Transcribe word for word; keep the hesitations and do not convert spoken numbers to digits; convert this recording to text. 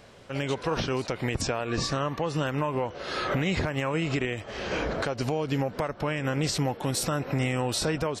nego prošle utakmice, ali se nam poznaje mnogo nihanja u igri, kad vodimo par poena nismo konstantni u side out